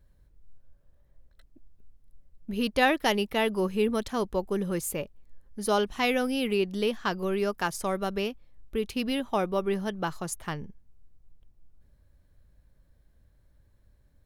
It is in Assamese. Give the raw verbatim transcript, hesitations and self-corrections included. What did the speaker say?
ভিটাৰকানিকাৰ গহিৰমথা উপকূল হৈছে জলফাইৰঙী ৰিডলে সাগৰীয় কাছৰ বাবে পৃথিৱীৰ সৰ্ববৃহৎ বাসস্থান।